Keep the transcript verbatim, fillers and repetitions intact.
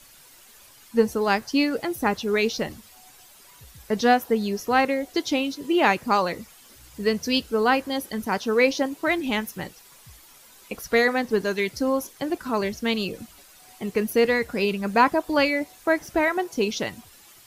Then select Hue and Saturation. Adjust the Hue slider to change the eye color. Then tweak the lightness and saturation for enhancement. Experiment with other tools in the Colors menu, and consider creating a backup layer for experimentation.